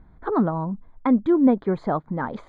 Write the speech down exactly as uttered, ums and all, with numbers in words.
Come along, and do make yourself nice.